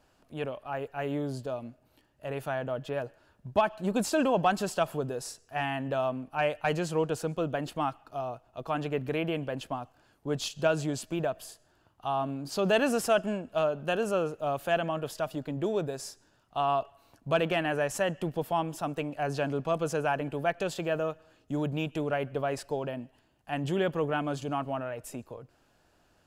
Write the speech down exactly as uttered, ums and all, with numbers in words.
you know, I, I used um, arrayfire dot J L. But you could still do a bunch of stuff with this. And um, I, I just wrote a simple benchmark, uh, a conjugate gradient benchmark, which does use speedups. Um, so there is a certain, uh, there is a, a fair amount of stuff you can do with this. Uh, but again, as I said, to perform something as general purpose as adding two vectors together, you would need to write device code. And, and Julia programmers do not want to write C code.